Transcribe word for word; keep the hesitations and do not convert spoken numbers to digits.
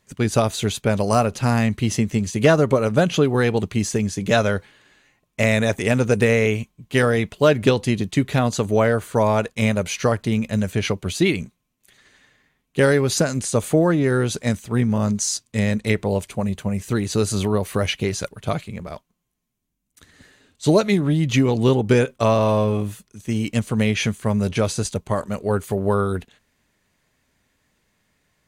The police officers spent a lot of time piecing things together, but eventually were able to piece things together. And at the end of the day, Gary pled guilty to two counts of wire fraud and obstructing an official proceeding. Gary was sentenced to four years and three months in April of twenty twenty-three. So this is a real fresh case that we're talking about. So let me read you a little bit of the information from the Justice Department word for word.